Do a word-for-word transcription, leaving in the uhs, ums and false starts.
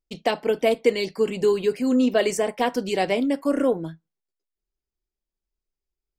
città protette nel corridoio che univa l'esarcato di Ravenna con Roma.